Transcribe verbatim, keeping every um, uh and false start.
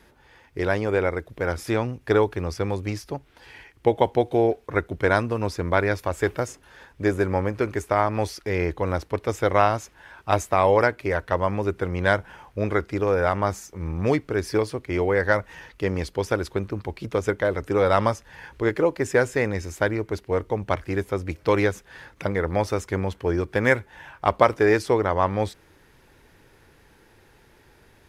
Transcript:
el año de la recuperación. Creo que nos hemos visto poco a poco recuperándonos en varias facetas, desde el momento en que estábamos eh, con las puertas cerradas hasta ahora que acabamos de terminar un retiro de damas muy precioso, que yo voy a dejar que mi esposa les cuente un poquito acerca del retiro de damas, porque creo que se hace necesario pues poder compartir estas victorias tan hermosas que hemos podido tener. Aparte de eso, grabamos